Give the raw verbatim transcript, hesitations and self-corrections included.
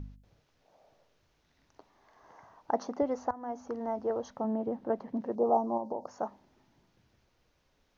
а четыре самая сильная девушка в мире против непробиваемого бокса